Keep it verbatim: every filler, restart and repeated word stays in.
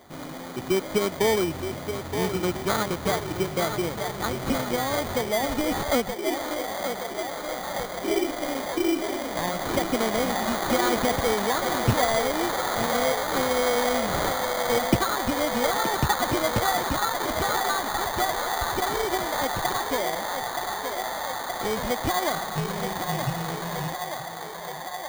The Big Ten Bullies using a giant attack to get back in. nineteen yards, the longest of on second and eight, these guys at the line play, and it is a targeted, yeah, targeted play, on the sideline, the leading attacker is Michaela.